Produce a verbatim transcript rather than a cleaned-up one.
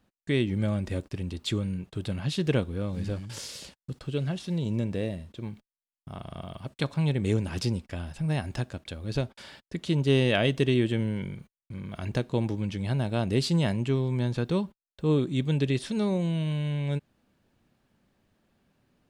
꽤 유명한 대학들은 이제 지원 도전하시더라고요. 그래서 음. 뭐 도전할 수는 있는데 좀 어, 합격 확률이 매우 낮으니까 상당히 안타깝죠. 그래서 특히 이제 아이들이 요즘 음, 안타까운 부분 중에 하나가 내신이 안 좋으면서도 또 이분들이 수능은